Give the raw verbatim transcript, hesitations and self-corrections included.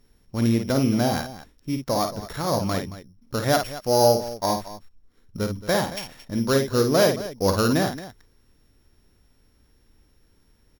When he had done that, he thought the cow might perhaps fall off the thatch and break her leg or her neck.